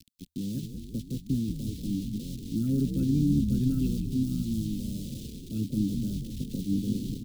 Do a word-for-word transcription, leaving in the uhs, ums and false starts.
Okay, first நீங்கள் கால் பண்ணீங்க. நான் ஒரு பதிமூணு பதினாலு வருஷமாக நான் அந்த கால் பண்ணுறத தொடர்ந்து